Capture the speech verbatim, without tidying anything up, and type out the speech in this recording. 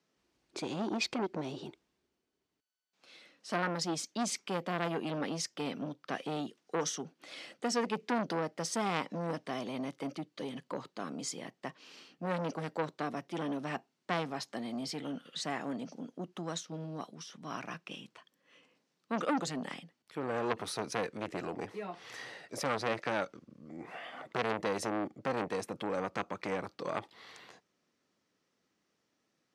Se ei iskenyt meihin. Salama siis iskee tai raju ilma iskee, mutta ei osu. Tässä jotenkin tuntuu, että sää myötäilee näiden tyttöjen kohtaamisia, että myöhemmin kun he kohtaavat, tilanne on vähän päinvastainen, niin silloin sää on niin kuin utua, sumua, usvaa, rakeita. Onko, onko se näin? Kyllä, ja lopussa se vitilumi. Joo. Se on se ehkä perinteisin, perinteistä tuleva tapa kertoa.